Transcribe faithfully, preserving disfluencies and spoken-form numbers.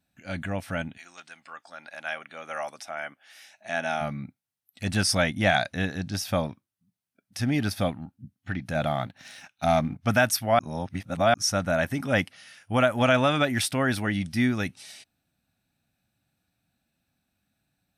a girlfriend who lived in Brooklyn, and I would go there all the time. And um, it just like, yeah, it, it just felt, to me, it just felt pretty dead on. Um, but that's why I said that. I think like what I, what I love about your story is where you do like,